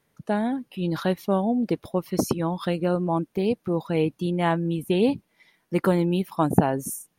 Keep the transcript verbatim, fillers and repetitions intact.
Certains qu'une réforme des professions réglementées pourrait dynamiser l'économie française.